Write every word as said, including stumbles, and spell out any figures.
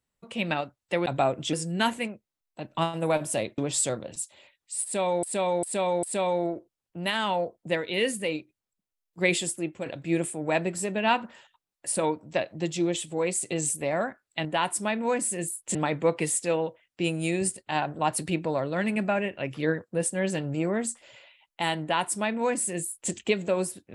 came out, there was about just nothing on the website, Jewish service. So, so, so, so now there is, they graciously put a beautiful web exhibit up so that the Jewish voice is there. And that's my voice. Is my book is still being used. Um, lots of people are learning about it, like your listeners and viewers. And that's my voice, is to give those